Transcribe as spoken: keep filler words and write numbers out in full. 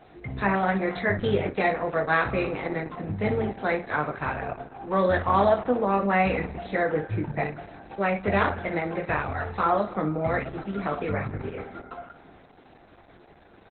Pile on your turkey, again overlapping, and then some thinly sliced avocado. Roll it all up the long way and secure with toothpicks. Slice it up and then devour. Follow for more easy, healthy recipes.